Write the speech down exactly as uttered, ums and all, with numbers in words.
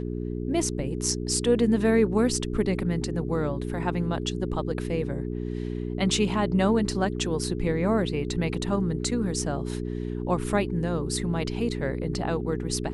Miss Bates stood in the very worst predicament in the world for having much of the public favour, and she had no intellectual superiority to make atonement to herself, or frighten those who might hate her into outward respect.